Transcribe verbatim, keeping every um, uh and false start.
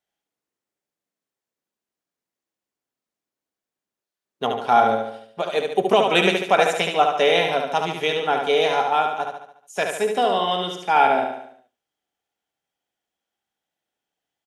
Não, cara, é, o problema é que parece que a Inglaterra tá vivendo na guerra há, há sessenta anos, cara.